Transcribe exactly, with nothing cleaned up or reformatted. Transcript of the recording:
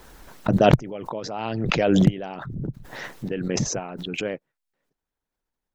a darti qualcosa anche al di là del messaggio, cioè